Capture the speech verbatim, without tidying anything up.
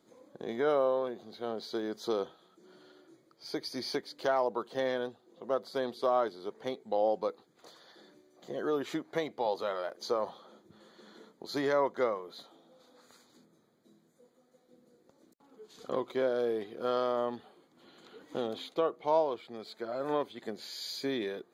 There you go. You can kind of see it's a sixty-six caliber cannon. It's about the same size as a paintball, but can't really shoot paintballs out of that. So we'll see how it goes. Okay, um, I'm going to start polishing this guy. I don't know if you can see it.